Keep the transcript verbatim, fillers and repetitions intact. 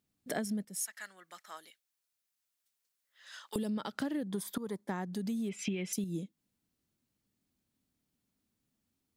أزمة السكن والبطالة. ولما أقر الدستور التعددية السياسية